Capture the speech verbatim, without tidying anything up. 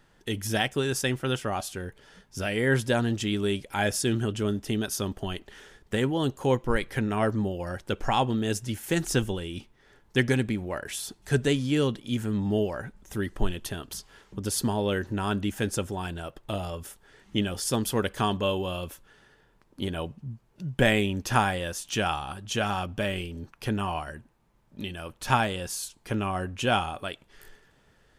exactly the same for this roster. Zair's down in G League. I assume he'll join the team at some point. They will incorporate Kennard more. The problem is defensively, they're going to be worse. Could they yield even more three-point attempts with a smaller non-defensive lineup of, you know, some sort of combo of, you know, Bane, Tyus, Ja, Ja, Bane, Kennard, you know, Tyus, Kennard, Ja. Like,